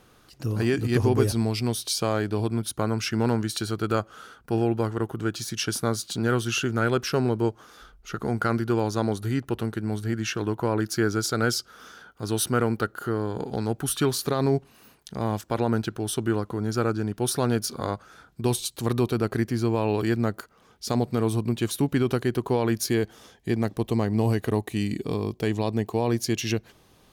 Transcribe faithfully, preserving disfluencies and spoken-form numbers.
Do, a je, do je vôbec boja. Možnosť sa aj dohodnúť s pánom Šimonom? Vy ste sa teda po voľbách v roku dvetisícšestnásť nerozišli v najlepšom, lebo však on kandidoval za Most Híd, potom keď Most Híd išiel do koalície z es en es a so Smerom, tak on opustil stranu a v parlamente pôsobil ako nezaradený poslanec a dosť tvrdo teda kritizoval jednak samotné rozhodnutie vstúpiť do takejto koalície, jednak potom aj mnohé kroky tej vládnej koalície, čiže